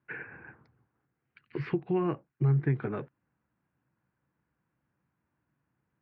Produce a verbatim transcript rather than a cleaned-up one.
そこは何点かな。